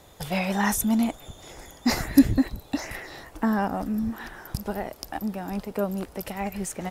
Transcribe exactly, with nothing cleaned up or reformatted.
the very last minute. um, but I'm going to go meet the guy who's gonna